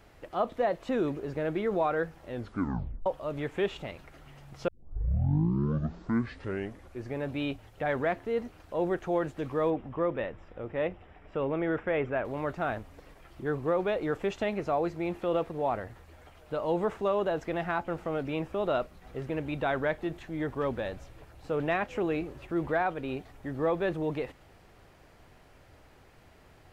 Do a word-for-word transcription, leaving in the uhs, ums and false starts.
Up that tube is going to be your water, and it's out of your fish tank. So the fish tank is going to be directed over towards the grow grow beds. Okay. So let me rephrase that one more time. Your grow bed, your fish tank is always being filled up with water. The overflow that's going to happen from it being filled up is going to be directed to your grow beds. So naturally, through gravity, your grow beds will get